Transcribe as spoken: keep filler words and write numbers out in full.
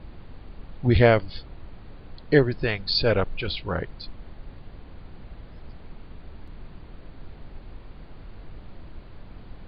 we have everything set up just right.